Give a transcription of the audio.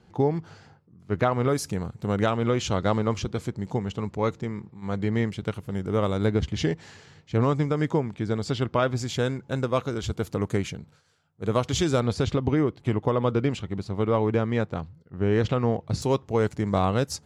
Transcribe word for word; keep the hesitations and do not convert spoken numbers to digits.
מיקום, וגרמין לא הסכימה. זאת אומרת, גרמין לא אישרה, גרמין לא משתפת מיקום. יש לנו פרויקטים מדהימים, שתכף אני אדבר על הלג השלישי, שהם לא נותנים את המיקום, כי זה נושא של פרייבסי שאין אין דבר כזה לשתף את הלוקיישן. ודבר שלישי זה הנושא של הבריאות, כאילו כל המדדים שלך, כי בסופו של דבר הוא יודע מי אתה. ויש לנו עשרות פרויקטים בארץ,